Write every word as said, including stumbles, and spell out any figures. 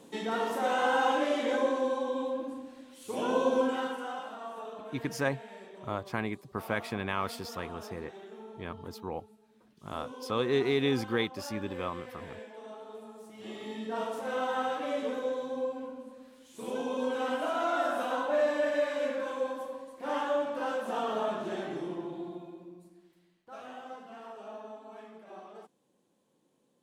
You could say, uh, trying to get the perfection, and now it's just like, let's hit it, you know, let's roll. Uh, so it, it is great to see the development from him.